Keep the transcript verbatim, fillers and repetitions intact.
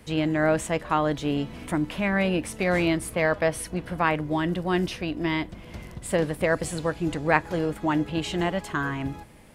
In neuropsychology, from caring, experienced therapists, we provide one-to-one treatment, so the therapist is working directly with one patient at a time.